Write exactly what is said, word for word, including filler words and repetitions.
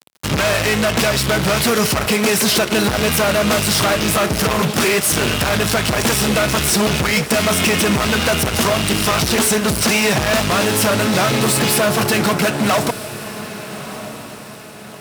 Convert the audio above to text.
Erinnert gleich mein Wörter, du fucking Esel. Statt ne lange Zeit einmal zu schreiben, sagt Flow, du Brezel. Deine Vergleiche sind einfach zu weak. Der maskierte Mann nimmt das an Front, die Faschingsindustrie, hä? Meine Zeilen lang, du skippst einfach den kompletten Laufbau.